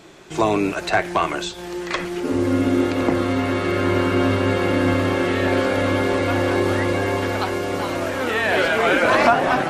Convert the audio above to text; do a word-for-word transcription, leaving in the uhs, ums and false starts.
flown attack bombers. Yeah.